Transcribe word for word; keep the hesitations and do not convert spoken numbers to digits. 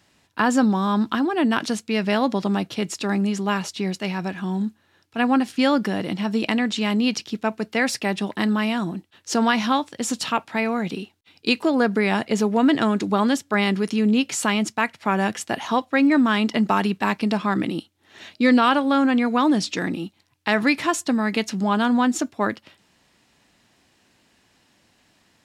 As a mom, I want to not just be available to my kids during these last years they have at home, but I want to feel good and have the energy I need to keep up with their schedule and my own. So my health is a top priority. Equilibria is a woman-owned wellness brand with unique science-backed products that help bring your mind and body back into harmony. You're not alone on your wellness journey. Every customer gets one-on-one support